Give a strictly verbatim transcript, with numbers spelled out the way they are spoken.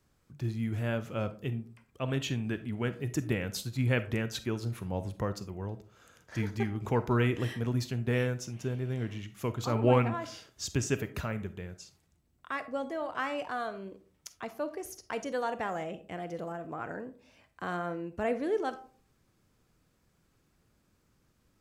Did you have, uh, and I'll mention that you went into dance. Did you have dance skills in from all those parts of the world? Do you, do you incorporate like Middle Eastern dance into anything, or did you focus on oh one gosh. specific kind of dance? I, well, no, I, um, I focused, I did a lot of ballet and I did a lot of modern, um, but I really loved